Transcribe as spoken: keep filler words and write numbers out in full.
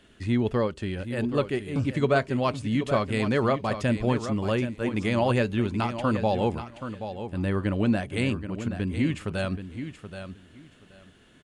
He will throw it to you. He and look, if you, you go back and watch the Utah game, they were up by ten points in the late, late in the game. All he had to do was not turn the ball over, and they were going to win that game, which would have been huge for them.